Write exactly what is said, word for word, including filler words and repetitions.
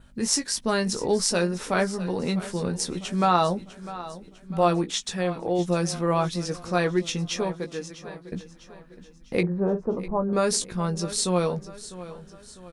This explains also the favourable influence which Mahle, by which term all those varieties of clay rich in chalk are designated, exerts upon most kinds of soil.